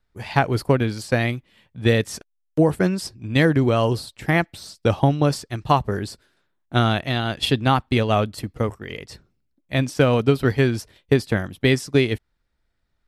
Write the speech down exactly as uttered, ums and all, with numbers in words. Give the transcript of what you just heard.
was quoted as saying that orphans, ne'er-do-wells, tramps, the homeless, and paupers uh, uh, should not be allowed to procreate. And so those were his his terms. Basically, if